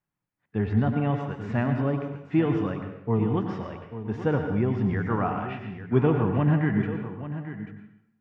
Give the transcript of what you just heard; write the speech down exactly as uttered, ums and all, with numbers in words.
There's nothing else that sounds like, feels like, or looks like the set of wheels in your garage. With over one hundred